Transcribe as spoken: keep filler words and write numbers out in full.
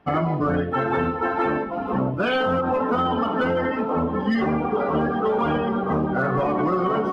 I'm breaking. There will come a day you will fade away, and what will it